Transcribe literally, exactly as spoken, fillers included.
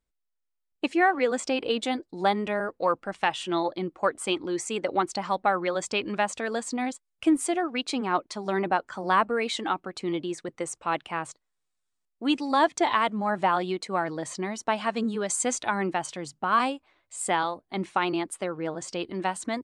If you're a real estate agent, lender, or professional in Port Saint Lucie that wants to help our real estate investor listeners, consider reaching out to learn about collaboration opportunities with this podcast. We'd love to add more value to our listeners by having you assist our investors buy, sell, and finance their real estate investment.